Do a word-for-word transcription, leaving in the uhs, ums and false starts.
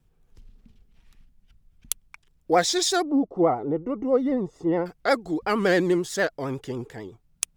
Wɔahyehyɛ buuku a ne dodow yɛ nsia agu Ama anim sɛ ɔnkenkan.